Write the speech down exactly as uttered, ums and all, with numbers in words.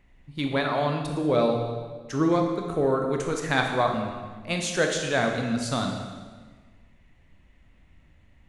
He went on to the well, drew up the cord which was half rotten, and stretched it out in the sun.